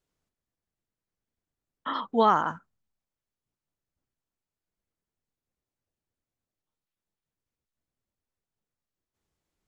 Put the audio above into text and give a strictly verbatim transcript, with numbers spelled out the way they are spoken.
와,